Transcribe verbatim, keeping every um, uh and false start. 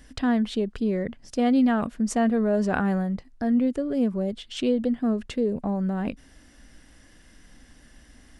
time she appeared, standing out from Santa Rosa Island, under the lee of which she had been hove to all night.